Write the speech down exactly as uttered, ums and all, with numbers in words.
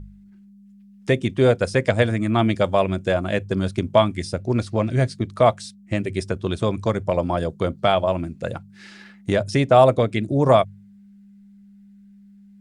teki työtä sekä Helsingin Namikan valmentajana että myöskin pankissa, kunnes vuonna yhdeksänkymmentäkaksi Henrikistä tuli Suomen koripallomaajoukkueen päävalmentaja. Ja siitä alkoikin ura